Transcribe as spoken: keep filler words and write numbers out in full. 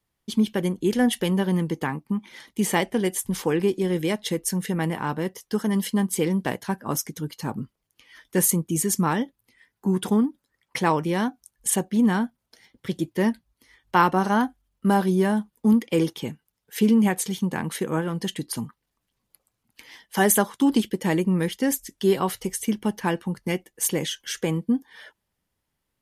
ich mich bei den edlen Spenderinnen bedanken, die seit der letzten Folge ihre Wertschätzung für meine Arbeit durch einen finanziellen Beitrag ausgedrückt haben. Das sind dieses Mal Gudrun, Claudia, Sabina, Brigitte, Barbara, Maria und Elke. Vielen herzlichen Dank für eure Unterstützung. Falls auch du dich beteiligen möchtest, geh auf textilportal punkt net slash spenden